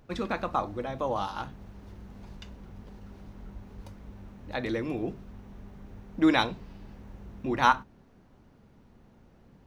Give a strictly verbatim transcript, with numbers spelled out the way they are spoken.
มาช่วยแพ็คกระเป๋ากูก็ได้ปะวะอ่ะเดี๋ยวเลี้ยงหมูดูหนังหมูทะ